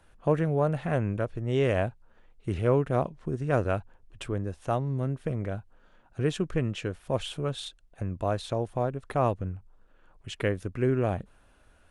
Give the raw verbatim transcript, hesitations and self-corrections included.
Holding one hand up in the air, he held up with the other, between the thumb and finger, a little pinch of phosphorus and bisulfide of carbon, which gave the blue light.